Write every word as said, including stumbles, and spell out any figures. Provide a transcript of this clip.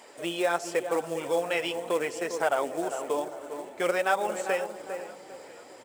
día se promulgó un edicto de César Augusto que ordenaba un censo